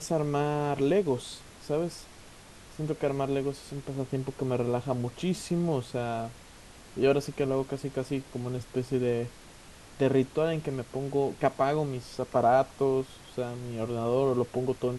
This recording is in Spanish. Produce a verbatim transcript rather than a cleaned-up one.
armar Legos, ¿sabes? Siento que armar Legos es un pasatiempo que me relaja muchísimo, o sea, y ahora sí que lo hago casi casi como una especie de, de ritual en que me pongo, que apago mis aparatos, o sea, mi ordenador, o lo pongo todo